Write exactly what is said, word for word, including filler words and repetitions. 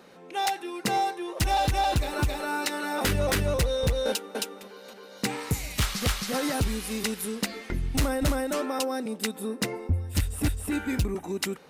No do, no do, no no. Gotta, gotta, gotta, yo, yo. Yeah, yeah, beautiful too. My, my number one in tutu. Sippy bruku tutu.